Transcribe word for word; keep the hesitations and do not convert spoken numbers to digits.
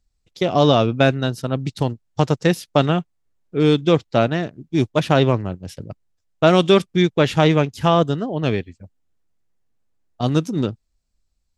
Ki al abi benden sana bir ton patates, bana e, dört tane büyükbaş hayvan ver mesela. Ben o dört büyükbaş hayvan kağıdını ona vereceğim. Anladın mı?